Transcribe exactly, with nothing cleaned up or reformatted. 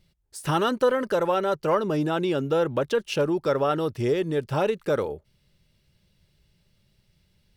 સ્થાનાંતરણ કરવાના ત્રણ મહિનાની અંદર બચત શરૂ કરવાનો ધ્યેય નિર્ધારિત કરો.